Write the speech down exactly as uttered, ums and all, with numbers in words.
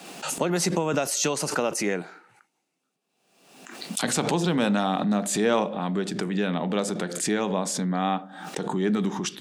Poďme si povedať, z čoho sa skladá cieľ. Ak sa pozrieme na, na cieľ a budete to vidieť na obraze, tak cieľ vlastne má takú jednoduchú